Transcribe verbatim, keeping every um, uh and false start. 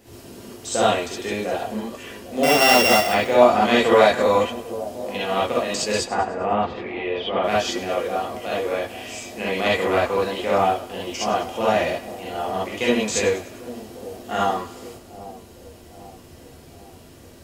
starting to do that. More now that I go out and make a record, you know, I've got into this pattern the last few years where I've actually know to go out and play where, you know, you make a record, then you go out and you try and play it, you know, I'm beginning to, um,